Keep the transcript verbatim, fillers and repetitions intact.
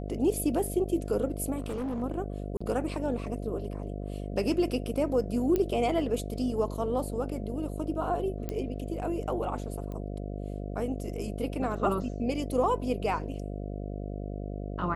نفسي بس انت تجربي تسمعي كلامي مره وتجربي حاجه من الحاجات اللي بقول لك عليها. بجيب لك الكتاب واديهولك، يعني انا اللي بشتريه واخلصه واجي اديهولك، خدي بقى اقري، بتقري بالكتير قوي اول عشر صفحات، بعدين ت- يتركن على الرف خلاص، يتملي تراب يرجع لي. او